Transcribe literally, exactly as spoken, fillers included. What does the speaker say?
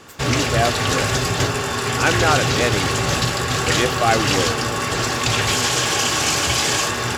We have friends. I'm not a penny, but if I were...